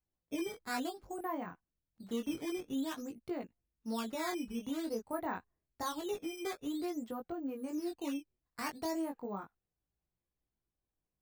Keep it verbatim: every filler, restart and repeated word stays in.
ᱤᱧ ᱟᱞᱚᱢ ᱯᱷᱳᱱᱟᱭᱟ ᱾ ᱡᱩᱫᱤ ᱩᱱᱤ ᱤᱧᱟᱹᱜ ᱢᱤᱫᱴᱮᱱ ᱢᱚᱡᱟᱱ ᱵᱷᱤᱰᱤᱭᱳᱭ ᱨᱮᱠᱚᱨᱰᱟ, ᱛᱟᱦᱚᱞᱮ ᱤᱧ ᱫᱚ ᱤᱧᱨᱮᱱ ᱡᱚᱛᱚ ᱧᱮᱧᱮᱞᱤᱭᱟᱹ ᱠᱚᱧ ᱟᱫ ᱫᱟᱲᱮᱭᱟᱠᱚᱣᱟ ᱾